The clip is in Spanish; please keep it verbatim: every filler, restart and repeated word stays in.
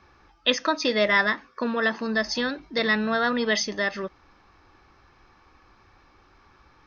Es considerada como la fundación de la nueva universidad rusa.